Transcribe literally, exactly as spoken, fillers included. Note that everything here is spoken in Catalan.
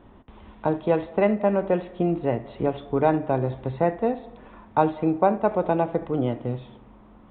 El qui als trenta no té els quinzets i als quaranta les pessetes, als cinquanta pot anar a fer punyetes.